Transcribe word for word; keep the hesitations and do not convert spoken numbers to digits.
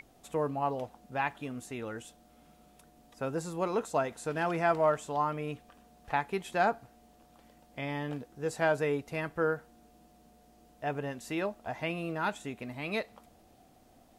store model vacuum sealers. So this is what it looks like. So now we have our salami packaged up, and this has a tamper evident seal, a hanging notch so you can hang it.